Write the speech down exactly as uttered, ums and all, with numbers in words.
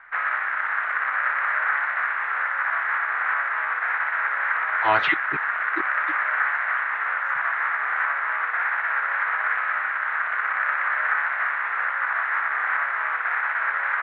อ๋อชื่อ